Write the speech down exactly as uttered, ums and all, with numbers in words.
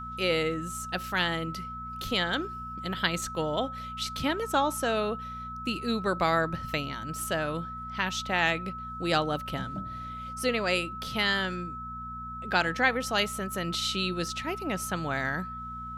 is a friend, Kim, in high school. She, Kim is also the Uber Barb fan. So hashtag we all love Kim. So anyway, Kim got her driver's license and she was driving us somewhere.